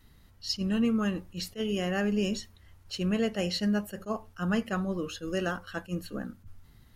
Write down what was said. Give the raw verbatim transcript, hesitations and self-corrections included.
Sinonimoen hiztegia erabiliz, tximeleta izendatzeko hamaika modu zeudela jakin zuen.